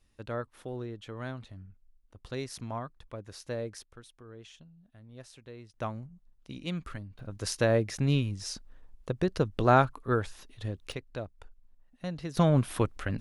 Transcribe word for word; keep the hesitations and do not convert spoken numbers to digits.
the dark foliage around him, the place marked by the stag's perspiration and yesterday's dung, the imprint of the stag's knees, the bit of black earth it had kicked up, and his own footprint